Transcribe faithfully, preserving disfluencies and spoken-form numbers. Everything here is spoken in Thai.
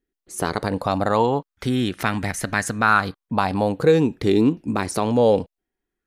สารพันความรู้ที่ฟังแบบสบายๆบ่ายโมงครึ่งถึงบ่ายสองโมง